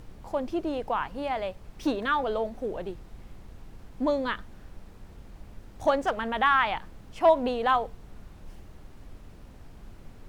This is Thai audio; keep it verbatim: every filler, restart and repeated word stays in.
คนที่ดีกว่าเฮียเลยผีเน่ากับโลงผัวดิมึงอะพ้นจากมันมาได้อะโชคดีเล่า